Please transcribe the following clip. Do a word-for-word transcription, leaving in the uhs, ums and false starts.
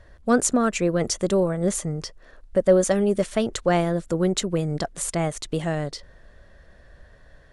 Once Marjorie went to the door and listened, but there was only the faint wail of the winter wind up the stairs to be heard.